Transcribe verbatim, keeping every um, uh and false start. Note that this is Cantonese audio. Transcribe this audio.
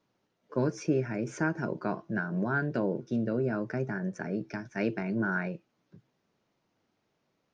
嗰次喺沙頭角南灣道見到有雞蛋仔格仔餅賣